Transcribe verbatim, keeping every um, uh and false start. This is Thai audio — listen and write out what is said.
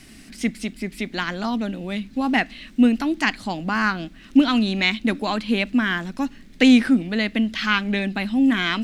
สิบสิบสิบสิบล้านรอบแล้วหนูเว้ยว่าแบบมึงต้องจัดของบ้างมึงเอางี้ไหมเดี๋ยวกูเอาเทปมาแล้วก็ตีขึงไปเลยเป็นทางเดินไปห้องน้ำ